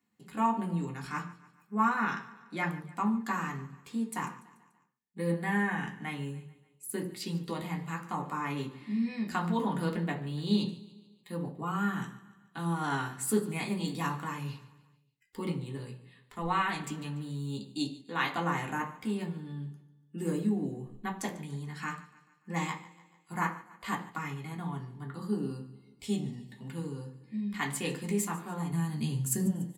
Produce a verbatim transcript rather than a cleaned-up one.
อีกรอบหนึ่งอยู่นะคะว่ายังต้องการที่จะเดินหน้าในศึกชิงตัวแทนพรรคต่อไปคำพูดของเธอเป็นแบบนี้เธอบอกว่าเอ่อศึกเนี้ยยังอีกยาวไกลพูดอย่างนี้เลยเพราะว่าจริงๆยังมีอีกหลายต่อหลายรัฐที่ยังเหลืออยู่นับจากนี้นะคะและรัฐถัดไปแน่นอนมันก็คือถิ่นของเธอฐานเสียงคือที่ซับแคโรไลนานั่นเองซึ่ง